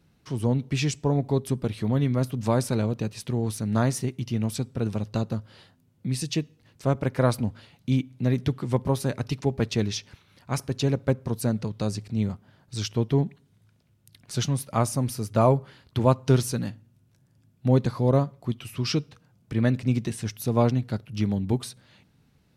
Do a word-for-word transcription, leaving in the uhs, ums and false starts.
В Озон пишеш промокод Superhuman и вместо двайсет лева тя ти струва осемнайсет и ти носят пред вратата. Мисля, че това е прекрасно. И нали, тук въпросът е, а ти какво печелиш? Аз печеля пет процента от тази книга, защото всъщност аз съм създал това търсене. Моите хора, които слушат, при мен книгите също са важни, както Jim on Books.